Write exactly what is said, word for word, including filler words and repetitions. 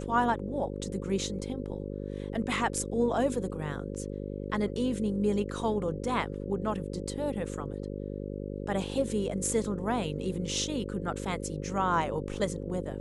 twilight walk to the Grecian temple, and perhaps all over the grounds, and an evening merely cold or damp would not have deterred her from it. But a heavy and settled rain even she could not fancy dry or pleasant weather